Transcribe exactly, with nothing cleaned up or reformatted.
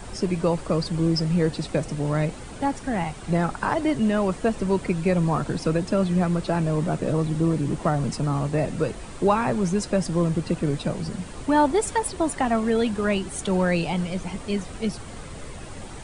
City Gulf Coast Blues and Heritage Festival, right? That's correct. Now, I didn't know a festival could get a marker, so that tells you how much I know about the eligibility requirements and all of that. But why was this festival in particular chosen? Well, this festival's got a really great story and is is is